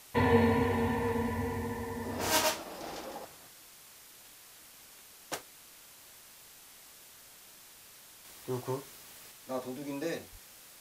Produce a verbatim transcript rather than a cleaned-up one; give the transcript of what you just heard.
누구? 나 도둑인데